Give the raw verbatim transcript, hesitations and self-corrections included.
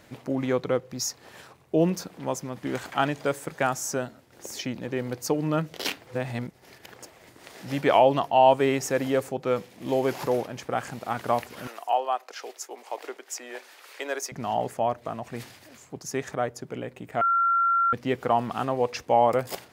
Pulli oder etwas. Und was man natürlich auch nicht vergessen darf, es scheint nicht immer die Sonne. Dann haben wie bei allen A W-Serien von der Lowe Pro entsprechend auch gerade einen Allwetterschutz, den man drüber ziehen kann. In einer Signalfarbe, auch noch ein bisschen von der Sicherheitsüberlegung her. Wenn man diese Gramm auch noch sparen will,